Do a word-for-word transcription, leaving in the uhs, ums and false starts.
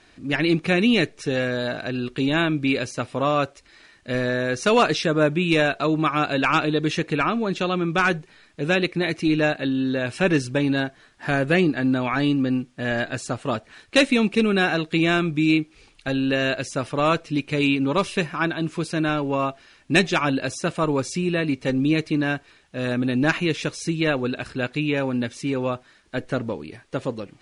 يعني إمكانية القيام بالسفرات سواء الشبابية أو مع العائلة بشكل عام، وإن شاء الله من بعد ذلك نأتي إلى الفرز بين هذين النوعين من السفرات. كيف يمكننا القيام بالسفرات لكي نرفه عن أنفسنا ونجعل السفر وسيلة لتنميتنا من الناحية الشخصية والأخلاقية والنفسية والتربوية؟ تفضلوا.